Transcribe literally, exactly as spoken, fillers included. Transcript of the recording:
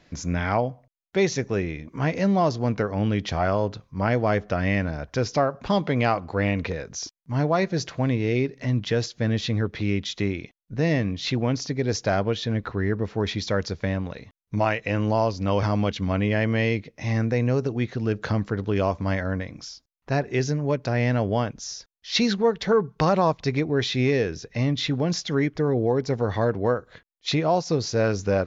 now? Basically, my in-laws want their only child, my wife Diana, to start pumping out grandkids. My wife is twenty-eight and just finishing her P H D. Then she wants to get established in a career before she starts a family. My in-laws know how much money I make, and they know that we could live comfortably off my earnings. That isn't what Diana wants. She's worked her butt off to get where she is, and she wants to reap the rewards of her hard work. She also says that